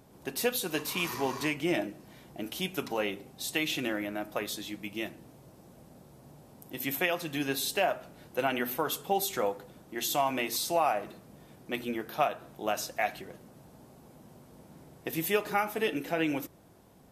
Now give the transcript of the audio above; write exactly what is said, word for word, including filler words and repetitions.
The tips of the teeth will dig in and keep the blade stationary in that place as you begin. If you fail to do this step, then on your first pull stroke, your saw may slide, making your cut less accurate. If you feel confident in cutting with